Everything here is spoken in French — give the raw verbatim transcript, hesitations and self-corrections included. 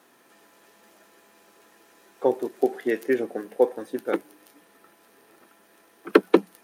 Quant aux propriétés, j'en compte trois principales.